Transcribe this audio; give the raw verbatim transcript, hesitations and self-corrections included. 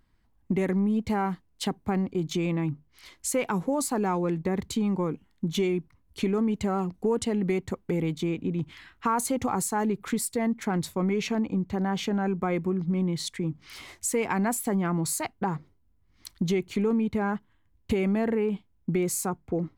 nder mita cappan e jeenai. Sai a hosa lawol dartingol je kilomita gotel be toɓɓere jeeɗiɗi ha sai to a sali Christian Transformation International Bible Ministry. Sai a nasta nyamo seɗɗa je kilomita temerre be sappo.